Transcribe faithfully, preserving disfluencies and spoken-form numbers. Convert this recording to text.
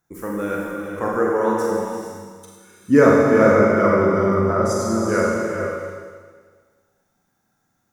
from the corporate world? Yeah, yeah, I've dabbled in the past. Yeah, yeah.